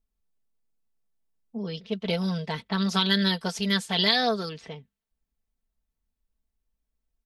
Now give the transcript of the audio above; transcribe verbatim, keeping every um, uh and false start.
Uy, qué pregunta. ¿Estamos hablando de cocina salada o dulce?